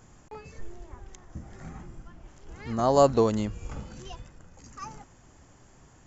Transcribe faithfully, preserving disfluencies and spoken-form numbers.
на ладони